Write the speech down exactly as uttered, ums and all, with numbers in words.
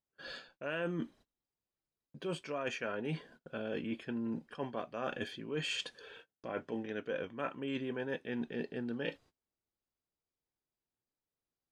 Um, it does dry shiny. Uh, you can combat that if you wished by bunging a bit of matte medium in it in, in, in the mitt.